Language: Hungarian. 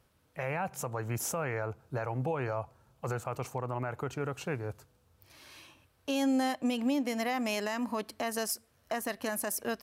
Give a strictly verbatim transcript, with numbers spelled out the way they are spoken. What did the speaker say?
Eljátsza vagy visszaél, lerombolja az ötvenhatos forradalom erkölcsi örökségét? Én még mindig remélem, hogy ez az ezerkilencszázötven